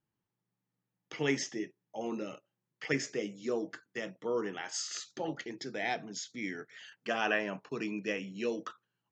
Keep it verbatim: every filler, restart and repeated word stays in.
placed it on the, placed that yoke, that burden. I spoke into the atmosphere. God, I am putting that yoke